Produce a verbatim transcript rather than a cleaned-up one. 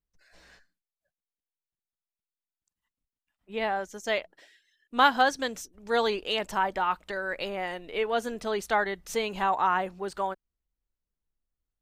Yeah, as I say, my husband's really anti-doctor, and it wasn't until he started seeing how I was going